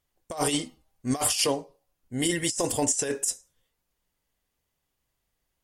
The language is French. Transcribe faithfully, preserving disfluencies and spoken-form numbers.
Paris, Marchand, mille huit cent trente-sept.